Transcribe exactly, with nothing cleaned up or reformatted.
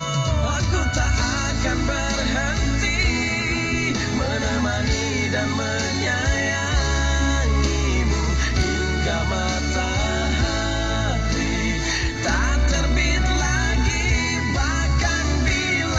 Aku tak akan berhenti menemani dan menyayangimu hingga matahari tak terbit lagi. Bahkan bila